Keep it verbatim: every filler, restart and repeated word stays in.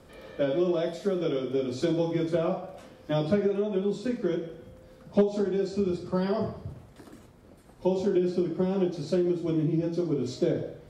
That little extra that a, that a cymbal gives out. Now I'll tell you another little secret. Closer it is to this crown, closer it is to the crown, it's the same as when he hits it with a stick.